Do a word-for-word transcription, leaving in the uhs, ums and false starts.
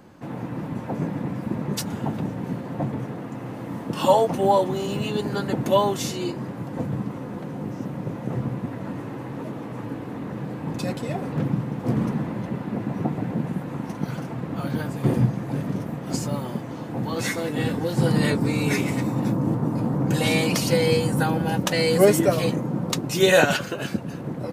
Oh boy, we ain't even on the bullshit. Check it out. I was trying to think of a song. What song that, what song that be? Black shades on my face. What's that? Yeah.